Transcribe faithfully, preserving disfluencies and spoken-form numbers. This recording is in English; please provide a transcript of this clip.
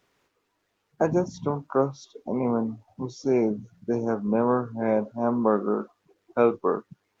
I just don't trust anyone who says they have never had hamburger helper.